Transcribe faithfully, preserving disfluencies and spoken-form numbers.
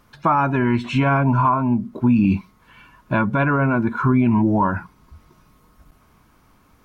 father is Jang Hong-gui, a veteran of the Korean War.